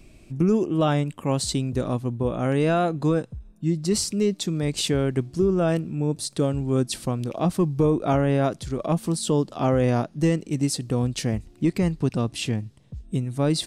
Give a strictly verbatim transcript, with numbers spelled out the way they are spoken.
blue line crossing the overboard area, go you just need to make sure the blue line moves downwards from the overboard area to the oversold area, then it is a downtrend. You can put option. In vice